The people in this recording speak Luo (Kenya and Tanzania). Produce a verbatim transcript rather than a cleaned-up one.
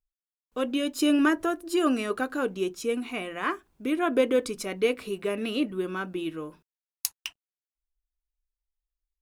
Odiechieng' ma thoth ji ong'eyo kaka odiechieng' hera biro bedo tich adek higani dwe mabiro.